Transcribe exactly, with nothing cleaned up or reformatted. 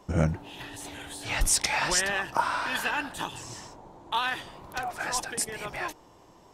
hören. Jetzt gehörst du. Ah. Du wirst uns nie mehr